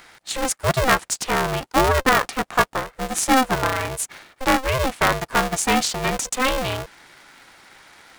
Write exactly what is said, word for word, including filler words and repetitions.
She was good enough to tell me all about her papa and the silver mines, and I really found the conversation entertaining.